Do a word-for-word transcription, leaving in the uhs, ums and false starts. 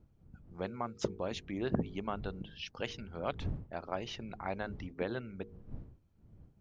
Wenn man zum Beispiel jemanden sprechen hört, erreichen einen die Wellen mit